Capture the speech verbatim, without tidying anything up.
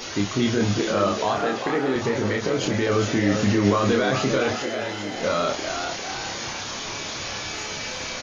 the Cleveland uh, offense, particularly Baker Mayfield, should be able to, to do well. They've actually got a uh,